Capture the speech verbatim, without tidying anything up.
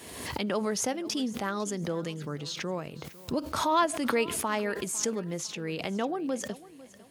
and over seventeen thousand buildings were destroyed. What caused the Great Fire is still a mystery, and no one was